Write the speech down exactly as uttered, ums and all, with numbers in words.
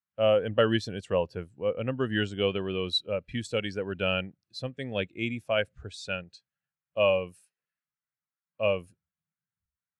uh, and by recent, it's relative. A number of years ago, there were those uh, Pew studies that were done. Something like eighty-five percent of of